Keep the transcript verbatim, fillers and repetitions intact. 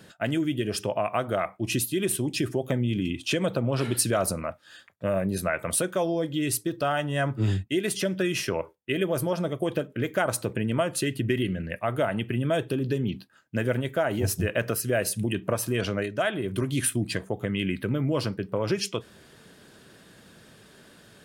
Они увидели, что, а, ага, участились случаи фокамилии. С чем это может быть связано? Э, не знаю, там, с экологией, с питанием mm. или с чем-то еще. Или, возможно, какое-то лекарство принимают все эти беременные. Ага, они принимают талидомид. Наверняка, если mm-hmm. эта связь будет прослежена и далее, в других случаях фокамилии, то мы можем предположить, что